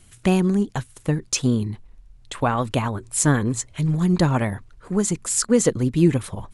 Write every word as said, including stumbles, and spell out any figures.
family of thirteen, twelve gallant sons and one daughter who was exquisitely beautiful.